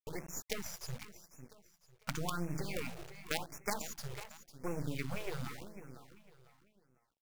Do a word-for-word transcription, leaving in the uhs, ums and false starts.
its destiny. And one day, that destiny will be realized.